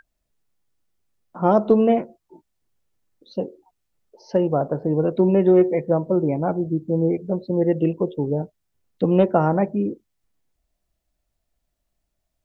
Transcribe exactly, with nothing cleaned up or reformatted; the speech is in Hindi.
हाँ तुमने सही, सही बात है, सही बात है। तुमने जो एक एग्जांपल दिया ना अभी बीच में, एकदम से मेरे दिल को छू गया। तुमने कहा ना कि